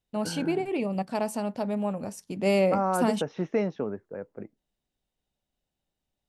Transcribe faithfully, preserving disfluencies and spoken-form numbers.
のしびれるような辛さの食べ物が好きで、ああ、で山椒、したら四川省ですか、やっぱり。